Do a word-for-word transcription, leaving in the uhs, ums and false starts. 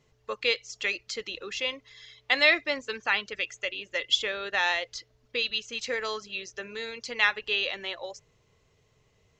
book it straight to the ocean. And there have been some scientific studies that show that baby sea turtles use the moon to navigate, and they also